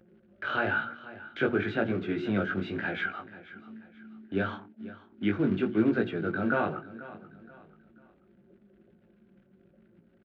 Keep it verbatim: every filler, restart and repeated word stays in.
他呀，这回是下定决心要重新开始了。也好，以后你就不用再觉得尴尬了。